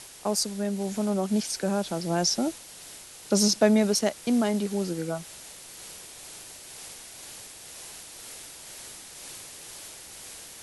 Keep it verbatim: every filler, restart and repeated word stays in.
auszuprobieren, wovon du noch nichts gehört hast, weißt du? Das ist bei mir bisher immer in die Hose gegangen.